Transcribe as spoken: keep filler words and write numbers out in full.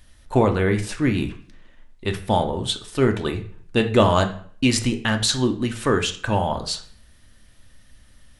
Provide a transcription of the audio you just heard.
Corollary three. It follows, thirdly, that God is the absolutely first cause.